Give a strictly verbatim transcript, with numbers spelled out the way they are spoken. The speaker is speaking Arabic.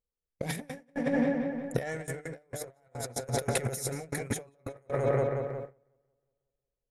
يعني مش بعيد أوي بصراحة عن مسلسلات تركي، بس ممكن إن شاء الله أجرب.